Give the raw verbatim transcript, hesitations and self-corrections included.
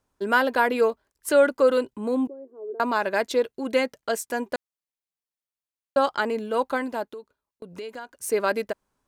माल गाडयो चड करून मुंबय हावड़ा मार्गाचेर उदेंत अस्तंत आनी लोखंड धातूक उद्देगांक सेवा दितात.